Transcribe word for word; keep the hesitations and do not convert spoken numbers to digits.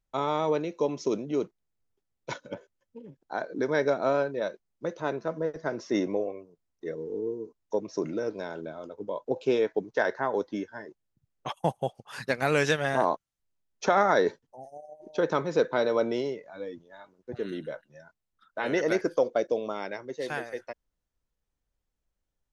อ่าวันนี้กรมศุลหยุดอ่ะหรือไม่ก็เออเนี่ยไม่ทันครับไม่ทันสี่โมงเดี๋ยวกรมศุลเลิกงานแล้วแล้วก็บอกโอเคผมจ่ายค่าโอทีให้โอ้โหอย่างนั้นเลยใช่ไหมฮะก็ใช่อ๋อช่วยทำให้เสร็จภายในวันนี้อะไรอย่างเงี้ยมันก็จะมีแบบเนี้ยแต่อันนี้อันเออแต่นี้คือตรงไปตรงมานะไม่ใช่ใช่ ไม่ใช่